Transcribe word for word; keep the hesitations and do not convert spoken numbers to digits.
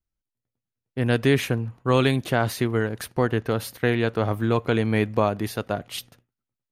In addition, rolling chassis were exported to Australia to have locally made bodies attached.